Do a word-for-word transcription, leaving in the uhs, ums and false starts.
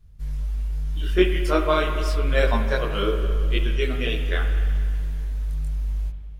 Il fait du travail missionnaire en Terre-Neuve et devient américain.